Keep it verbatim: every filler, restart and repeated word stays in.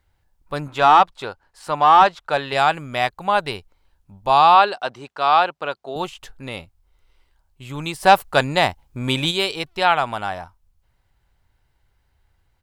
पंजाब च समाज कल्याण मैह्‌कमा दे बाल अधिकार प्रकोश्ठ ने यूनिसेफ कन्नै मिलियै एह् ध्याड़ा मनाया।